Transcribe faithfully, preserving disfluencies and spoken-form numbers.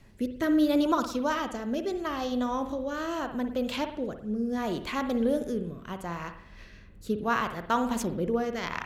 วิตามินอันนี้หมอคิดว่าอาจจะไม่เป็นไรเนาะเพราะว่ามันเป็นแค่ปวดเมื่อยถ้าเป็นเรื่องอื่นหมออาจจะคิดว่าอาจจะต้องผสมไปด้วยแต่